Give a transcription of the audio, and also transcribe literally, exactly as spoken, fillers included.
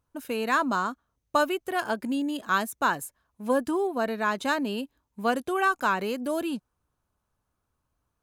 ફેરામાં, પવિત્ર અગ્નિની આસપાસ વધૂ વરરાજાને વર્તુળાકારે દોરી